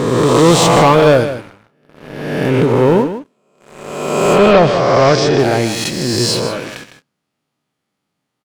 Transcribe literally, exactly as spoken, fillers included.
stronger and to go full of God's delight in this world.